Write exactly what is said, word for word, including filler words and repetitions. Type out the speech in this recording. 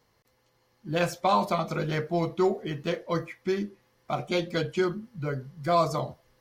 L'espace entre les poteaux était occupé par quelques tubes de gazon.